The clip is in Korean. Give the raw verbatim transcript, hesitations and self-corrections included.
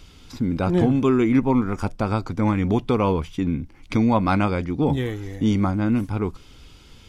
습니다. 네. 돈 벌러 일본으로 갔다가 그동안에 못 돌아오신 경우가 많아가지고 예, 예. 이 만화는 바로